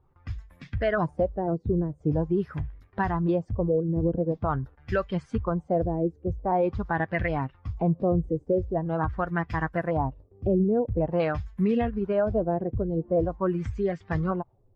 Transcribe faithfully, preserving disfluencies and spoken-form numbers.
Pero acepta Ozuna así lo dijo. Para mí es como un nuevo reggaetón, lo que sí conserva es que está hecho para perrear, entonces es la nueva forma para perrear, el nuevo perreo. Mira el video de Barre con el pelo policía española.